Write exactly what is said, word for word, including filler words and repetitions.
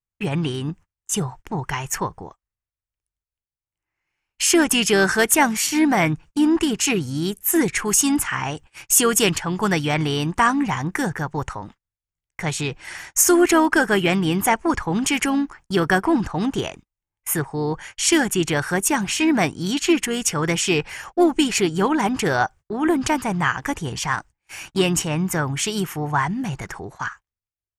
园林就不该错过。设计者和匠师们因地制宜，自出心裁，修建成功的园林当然各个不同。可是苏州各个园林在不同之中有个共同点，似乎设计者和匠师们一致追求的是，务必使游览者无论站在哪个点上，眼前总是一幅完美的图画。